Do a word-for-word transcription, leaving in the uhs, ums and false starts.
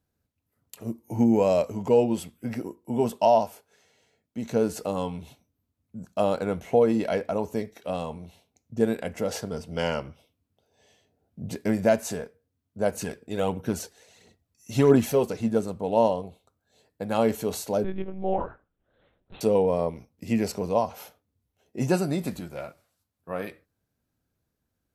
who who, uh, who goes who goes off because um, uh, an employee I, I don't think um, didn't address him as ma'am. I mean that's it, that's it. You know, because he already feels that he doesn't belong, and now he feels slighted even more. So um, he just goes off. He doesn't need to do that, right?